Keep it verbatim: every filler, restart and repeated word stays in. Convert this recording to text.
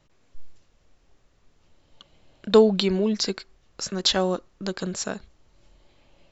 долгий мультик с начала до конца